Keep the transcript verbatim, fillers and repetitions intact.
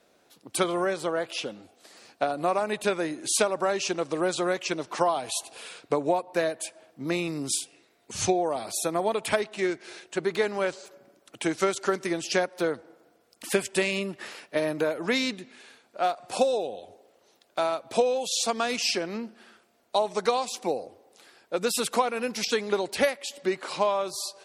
to the resurrection. Uh, not only to the celebration of the resurrection of Christ, but what that means for us. And I want to take you to begin with to First Corinthians chapter fifteen and uh, read uh, Paul, uh, Paul's summation of the gospel. Uh, this is quite an interesting little text because